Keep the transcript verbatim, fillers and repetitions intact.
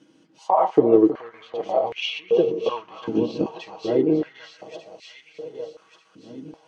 Far from the recording style, she devoted herself to writing.